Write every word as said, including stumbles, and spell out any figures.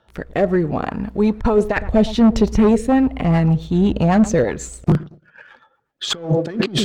for everyone? We posed that question to Tayson, and he answers. So thank you